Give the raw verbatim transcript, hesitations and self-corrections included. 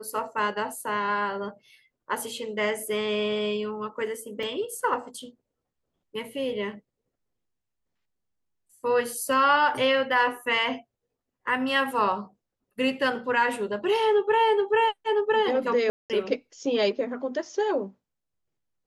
sofá da sala, assistindo desenho, uma coisa assim bem soft. Minha filha, foi só eu dar fé à minha avó, gritando por ajuda. Breno, Breno, Breno, Breno, Meu que é o Deus, o primo. que... sim, aí o que é que aconteceu?